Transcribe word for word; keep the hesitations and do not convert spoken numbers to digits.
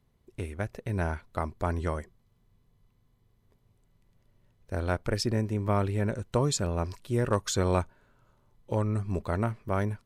eivät enää kampanjoi. Tällä presidentinvaalien toisella kierroksella on mukana vain